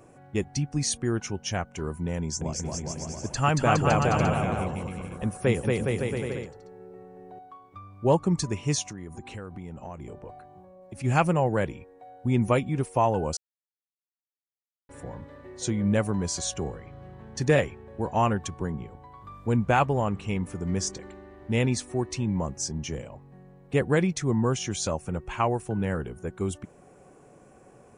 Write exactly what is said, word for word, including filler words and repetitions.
yet deeply spiritual chapter of Nanny's life. The time battle and failed. Welcome to the History of the Caribbean audiobook. If you haven't already, we invite you to follow us so you never miss a story. Today, we're honored to bring you When Babylon Came for the Mystic, Nanny's fourteen months in jail. Get ready to immerse yourself in a powerful narrative that goes beyond